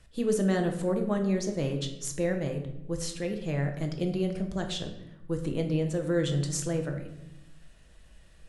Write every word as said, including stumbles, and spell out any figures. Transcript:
He was a man of forty-one years of age, spare-made, with straight hair and Indian complexion, with the Indians' aversion to slavery.